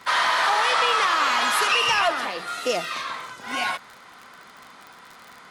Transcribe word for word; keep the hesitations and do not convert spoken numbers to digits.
Oh, it'd be nice. It'd be nice. Okay, here. Yeah.